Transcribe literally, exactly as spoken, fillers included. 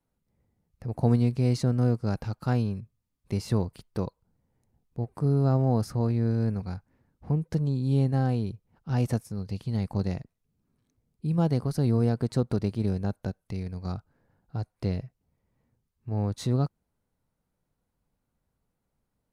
多分コミュニケーション能力が高いんでしょう、きっと。僕はもうそういうのが本当に言えない挨拶のできない子で、今でこそようやくちょっとできるようになったっていうのがあって、もう中学